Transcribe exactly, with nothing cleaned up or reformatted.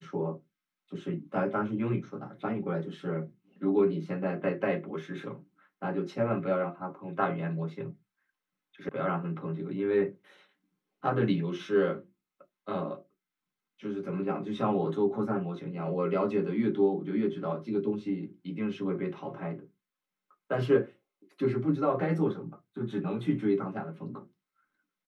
说，就是当当时英语说的，翻译过来就是，如果你现在在带博士生，那就千万不要让他碰大语言模型，就是不要让他们碰这个，因为他的理由是，呃，就是怎么讲，就像我做扩散模型一样，我了解的越多，我就越知道这个东西一定是会被淘汰的，但是就是不知道该做什么，就只能去追当下的风口。